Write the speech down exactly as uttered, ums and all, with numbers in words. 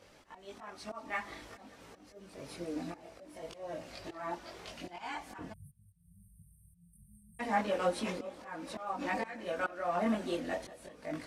อันนี้ตามชอบนะส้มสายชูนะคะแอปเปิ้ลไซเดอร์นะคะและนะคะเดี๋ยวเราชิมรสตามชอบนะคะเดี๋ยวเรารอให้มันเย็นแล้วจะเสิร์ฟกัน